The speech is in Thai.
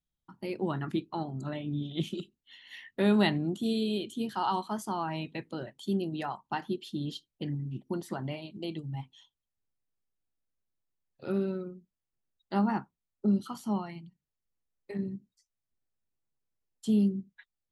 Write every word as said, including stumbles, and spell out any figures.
ไส้อั่วน้ำพริกอ่องอะไรอย่างงี้เออเหมือนที่ที่เขาเอาข้าวซอยไปเปิดที่นิวยอร์กปาที่พีชเป็นหุ้นส่วนได้ได้ดูไหมเออแล้วแบบเออข้าวซอยเออจริง